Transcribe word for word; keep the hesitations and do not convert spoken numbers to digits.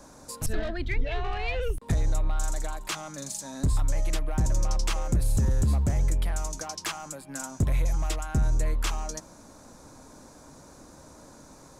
So what are we drinking, yes. boys? Ain't no mind, I got common sense. I'm making it right in my promises. My bank account got commas now. They hit my line, they calling.